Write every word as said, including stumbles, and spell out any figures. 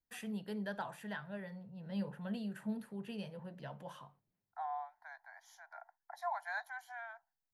使你跟你的导师两个人你们有什么利益冲突，这一点就会比较不好。嗯，对对，是的，而且我觉得就是